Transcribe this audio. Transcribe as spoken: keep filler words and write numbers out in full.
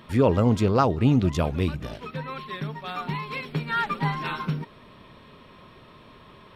violão de Laurindo de Almeida.